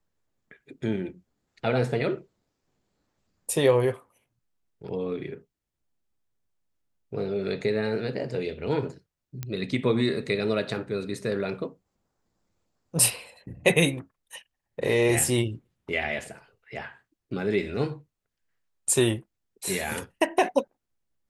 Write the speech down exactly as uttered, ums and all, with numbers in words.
Mm, ¿Hablan español? Sí, obvio. Obvio. Bueno, me quedan, me quedan todavía preguntas. ¿El equipo vi- que ganó la Champions viste de blanco? Eh, Ya, sí, ya, ya está. Ya. Madrid, ¿no? sí. Ya.